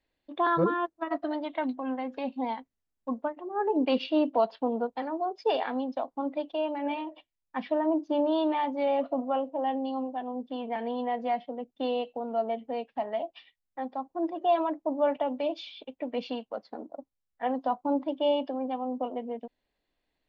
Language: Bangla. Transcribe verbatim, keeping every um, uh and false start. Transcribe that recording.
এটা বলো। আমার মানে তুমি যেটা বললে যে হ্যাঁ, ফুটবলটা আমার অনেক বেশি পছন্দ। কেন বলছি, আমি যখন থেকে মানে আসলে আমি চিনি না যে ফুটবল খেলার নিয়ম কানুন কি, জানি না যে আসলে কে কোন দলের হয়ে খেলে। আহ, তখন থেকে আমার ফুটবলটা বেশ একটু বেশিই পছন্দ। আর আমি তখন থেকেই তুমি যেমন বললে